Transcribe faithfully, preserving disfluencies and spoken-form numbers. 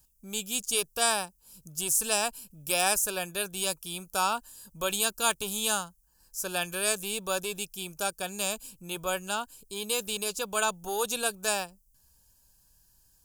मिगी चेता ऐ जिसलै गैस सलैंडरै दियां कीमतां बड़ियां घट्ट हियां। सलैंडरै दी बधी दी कीमता कन्नै निब्बड़ना इ'नें दिनें च बड़ा बोझ लगदा ऐ।